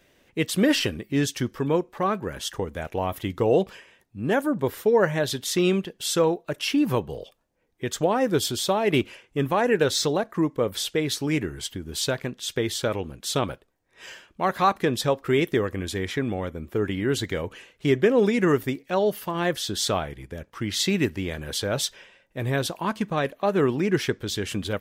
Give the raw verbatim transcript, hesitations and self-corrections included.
Its mission is to promote progress toward that lofty goal. Never before has it seemed so achievable. It's why the Society invited a select group of space leaders to the second Space Settlement Summit. Mark Hopkins helped create the organization more than thirty years ago. He had been a leader of the L five Society that preceded the N S S and has occupied other leadership positions ever